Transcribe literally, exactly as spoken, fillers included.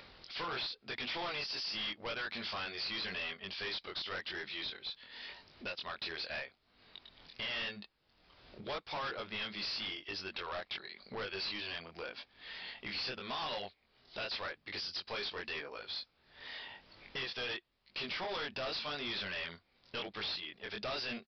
First, the controller needs to see whether it can find this username in Facebook's directory of users. That's marked here as A. And what part of the M V C is the directory where this username would live? If you said the model, that's right, because it's a place where data lives. If the controller does find the username, it'll proceed. If it doesn't,